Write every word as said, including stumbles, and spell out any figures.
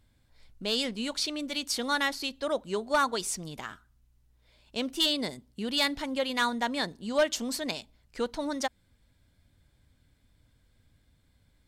매일 뉴욕 시민들이 증언할 수 있도록 요구하고 있습니다. 엠티에이는 유리한 판결이 나온다면 유월 중순에 교통 혼잡